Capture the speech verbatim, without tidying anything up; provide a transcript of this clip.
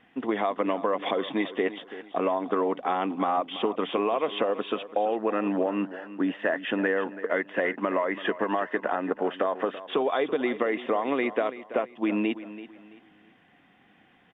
We have a number of housing estates along the road and M A B, so there's a lot of services all within one wee section there outside Malloy Supermarket and the post office. So I believe very strongly that, that we need